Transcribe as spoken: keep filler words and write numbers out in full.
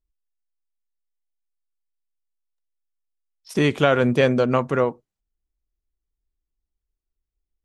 Sí, claro, entiendo, no, pero